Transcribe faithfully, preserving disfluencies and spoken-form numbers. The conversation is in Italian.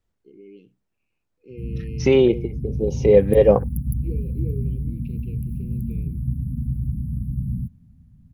e via via. Sì, E sì, sì, sì, sì, è vero. io, io ho un'amica che praticamente